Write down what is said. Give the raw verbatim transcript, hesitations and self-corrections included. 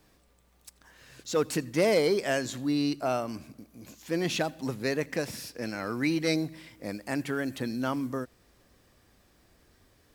So today, as we um, finish up Leviticus in our reading and enter into Numbers,